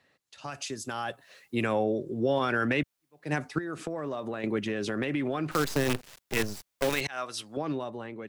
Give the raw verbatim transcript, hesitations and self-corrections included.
touch is not, you know, one, or maybe people can have three or four love languages, or maybe one person is only has one love language.